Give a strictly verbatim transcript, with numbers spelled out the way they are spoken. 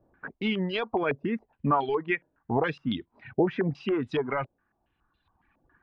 и не платить налоги в России. В общем, все те граждане,